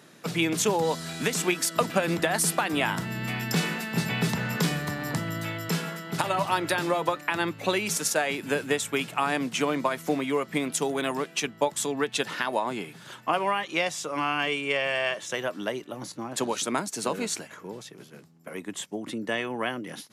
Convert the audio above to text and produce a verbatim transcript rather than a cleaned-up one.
European Tour, this week's Open de España. Hello, I'm Dan Roebuck, and I'm pleased to say that this week I am joined by former European Tour winner Richard Boxall. Richard, how are you? I'm all right, yes. I uh, stayed up late last night. To watch the Masters, obviously. Of course, it was a very good sporting day all round yesterday.